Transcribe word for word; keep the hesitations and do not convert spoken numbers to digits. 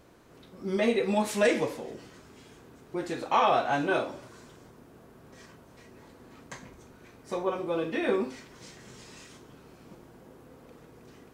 made it more flavorful, which is odd, I know. So what I'm going to do